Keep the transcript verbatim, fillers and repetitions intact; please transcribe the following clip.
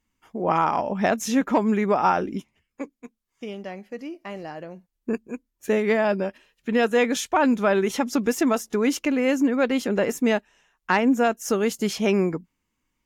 Wow, herzlich willkommen, liebe Ali. Vielen Dank für die Einladung. Sehr gerne. Ich bin ja sehr gespannt, weil ich habe so ein bisschen was durchgelesen über dich und da ist mir ein Satz so richtig hängen geblieben.